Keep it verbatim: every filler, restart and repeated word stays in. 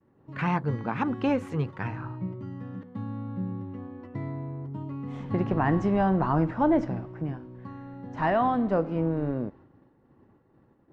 가야금과 함께 했으니까요. 이렇게 만지면 마음이 편해져요. 그냥 자연적인